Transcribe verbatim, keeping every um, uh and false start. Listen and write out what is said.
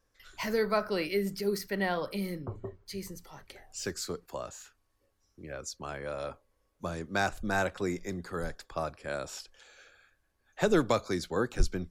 Heather Buckley, is Joe Spinell in Jason's podcast? Six foot plus. Yeah, it's my uh, my mathematically incorrect podcast. Heather Buckley's work has been